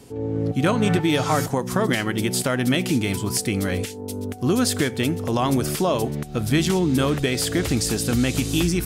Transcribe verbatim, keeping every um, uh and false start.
You don't need to be a hardcore programmer to get started making games with Stingray. Lua Scripting, along with Flow, a visual node-based scripting system, make it easy